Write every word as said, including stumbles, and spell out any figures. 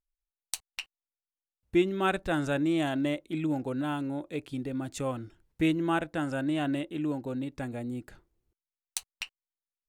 Piny mar Tanzania ne iluongo nang'o e kinde machon? Piny mar Tanzania ne iluongo ni Tanganyika.